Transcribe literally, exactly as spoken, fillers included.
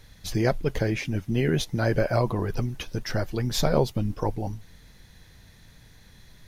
is the application of nearest neighbor algorithm to the traveling salesman problem.